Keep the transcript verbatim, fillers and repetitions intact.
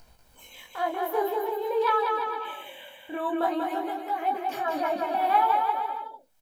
อ่านหนังสือยังไม่ได้ยังรู้ไหมว่ามันกลายเป็นข่าวใหญ่แล้ว